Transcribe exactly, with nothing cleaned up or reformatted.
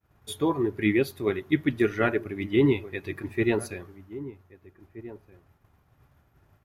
Стороны приветствовали и поддержали проведение этой Конференции.